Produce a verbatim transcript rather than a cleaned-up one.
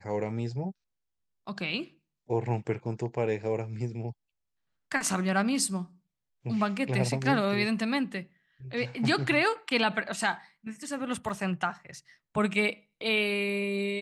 ahora mismo Ok. o romper con tu pareja ahora mismo. Casarme ahora mismo. Un banquete, sí, claro, Claramente, evidentemente. Eh, Yo creo que la... per- O sea, necesito saber los porcentajes, porque eh,